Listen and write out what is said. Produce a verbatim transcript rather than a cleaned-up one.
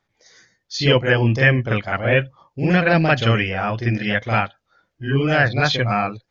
Si ho preguntem pel carrer, una gran majoria ho tindria clar: l'una és nacional